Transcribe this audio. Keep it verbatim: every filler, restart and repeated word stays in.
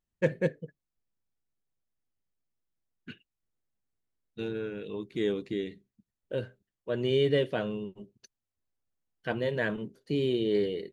เออโอเคโอเคเออวันนี้ได้ฟังคำแนะนำที่